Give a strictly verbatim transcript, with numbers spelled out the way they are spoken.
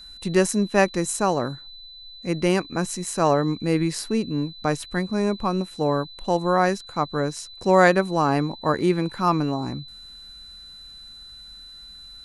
To disinfect a cellar. A damp, messy cellar may be sweetened by sprinkling upon the floor pulverized copperas, chloride of lime, or even common lime.